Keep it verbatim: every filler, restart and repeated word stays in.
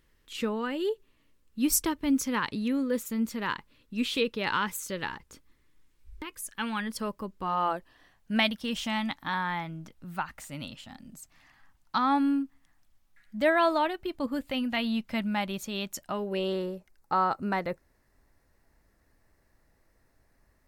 joy, you step into that. You listen to that. You shake your ass to that. Next, I want to talk about medication and vaccinations. Um, there are a lot of people who think that you could meditate away uh, medical